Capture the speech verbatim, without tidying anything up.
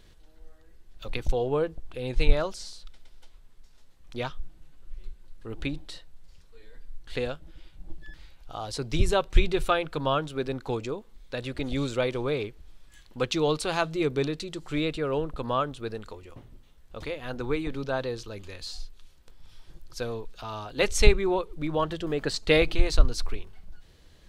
Okay, forward. Anything else? Yeah. Repeat. Clear. Clear. Uh, so these are predefined commands within Kojo that you can use right away, but you also have the ability to create your own commands within Kojo. Okay, and the way you do that is like this. So uh, let's say we, we wanted to make a staircase on the screen.